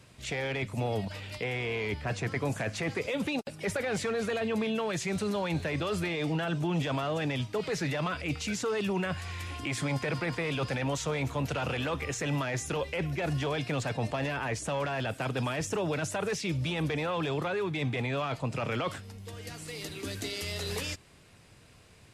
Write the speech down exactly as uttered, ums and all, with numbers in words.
chévere, como eh, cachete con cachete. En fin, esta canción es del año mil novecientos noventa y dos de un álbum llamado En el Tope, se llama Hechizo de Luna y su intérprete lo tenemos hoy en Contrarreloj, es el maestro Edgar Joel, que nos acompaña a esta hora de la tarde. Maestro, buenas tardes y bienvenido a W Radio y bienvenido a Contrarreloj.